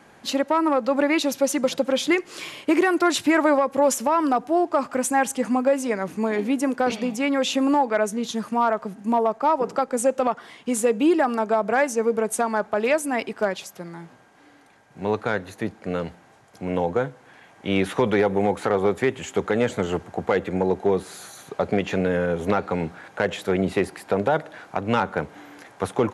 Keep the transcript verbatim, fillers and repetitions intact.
Черепанова, добрый вечер, спасибо, что пришли. Игорь Анатольевич, первый вопрос вам. На полках красноярских магазинов мы видим каждый день очень много различных марок молока. Вот как из этого изобилия, многообразия выбрать самое полезное и качественное? Молока действительно много. И сходу я бы мог сразу ответить, что, конечно же, покупайте молоко, с, отмеченное знаком качества и Енисейский стандарт. Однако, поскольку